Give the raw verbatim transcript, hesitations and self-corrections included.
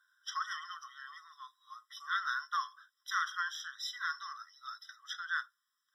朝鲜民主主义人民共和国平安南道驾川市西南道的一个铁路车站。